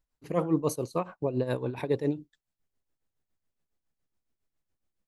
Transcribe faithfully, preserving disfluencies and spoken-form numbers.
فراخ بالبصل صح ولا ولا حاجة تاني؟